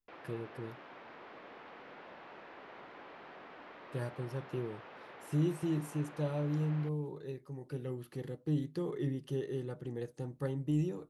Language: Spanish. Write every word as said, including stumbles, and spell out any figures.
Ok, ok. Queda pensativo. Sí, sí, sí estaba viendo, eh, como que lo busqué rapidito y vi que eh, la primera está en Prime Video